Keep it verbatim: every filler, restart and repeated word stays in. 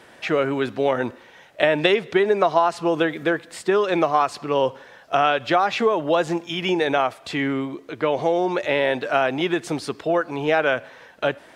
Joshua, who was born, and they've been in the hospital. They're, they're still in the hospital. Uh, Joshua wasn't eating enough to go home and uh, needed some support, and he had a, a